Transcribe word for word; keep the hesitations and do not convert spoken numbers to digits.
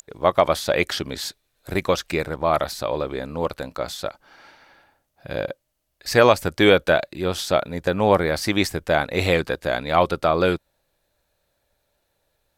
vakavassa eksymisrikoskierrevaarassa olevien nuorten kanssa sellaista työtä, jossa niitä nuoria sivistetään, eheytetään ja autetaan löytämään